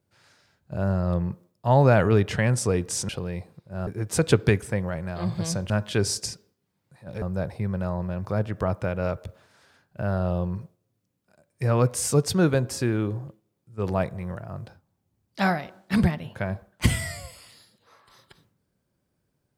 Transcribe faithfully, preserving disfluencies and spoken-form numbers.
Um, all that really translates essentially. Uh, it's such a big thing right now, mm-hmm. essentially, not just um, that human element. I'm glad you brought that up. Um, you know, let's let's move into the lightning round. All right, I'm ready. Okay.